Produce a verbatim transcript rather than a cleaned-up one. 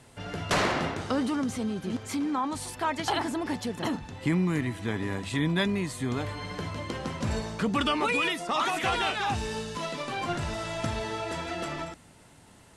Öldürürüm seni İdil. Senin namussuz kardeşin kızımı kaçırdı. Kim bu herifler ya? Şirin'den ne istiyorlar? Kıpırdama polis! Kalk kalk kalk!